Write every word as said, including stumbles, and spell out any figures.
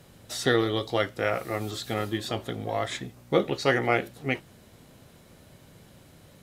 necessarily look like that. I'm just going to do something washy. Well, it looks like it might make